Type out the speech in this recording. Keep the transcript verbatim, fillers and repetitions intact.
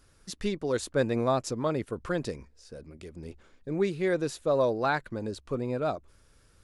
"These people are spending lots of money for printing," said McGivney, "and we hear this fellow Lackman is putting it up.